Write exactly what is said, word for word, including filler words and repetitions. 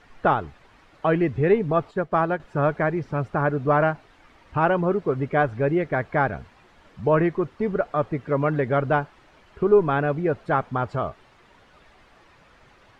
ताल अहिले धेरै मत्स्यपालक सहकारी संस्थाहरूद्वारा फारमहरूको विकास गरिएका कारण बढेको तीव्र अतिक्रमणले गर्दा ठूलो मानवीय चापमा छ।